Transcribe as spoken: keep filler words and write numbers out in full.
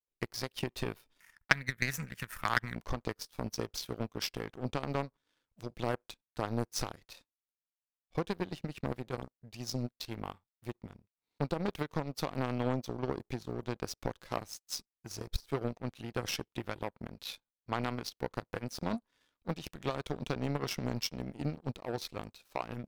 Executive einige wesentliche Fragen im Kontext von Selbstführung gestellt. Unter anderem, wo bleibt deine Zeit? Heute will ich mich mal wieder diesem Thema widmen. Und damit willkommen zu einer neuen Solo-Episode des Podcasts Selbstführung und Leadership Development. Mein Name ist Burkhard Benzmann und ich begleite unternehmerische Menschen im In- und Ausland, vor allem